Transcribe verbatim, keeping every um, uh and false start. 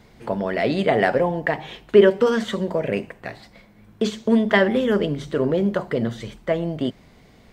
como la ira, la bronca, pero todas son correctas. Es un tablero de instrumentos que nos está indicando